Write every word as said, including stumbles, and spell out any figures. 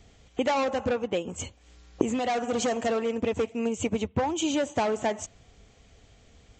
E da outra providência. Esmeraldo Cristiano Carolino, prefeito do município de Ponte Gestal, estado de